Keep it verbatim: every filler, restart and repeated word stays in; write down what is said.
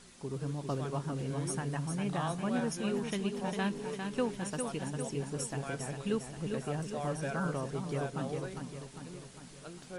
گروه مقابل با همه مسلحانه در افغانی به سوی او شلیک کردند که او پس از تیراندازی گسترده در کلوب تعدادی از آزادگان را به گروگان گرفتند.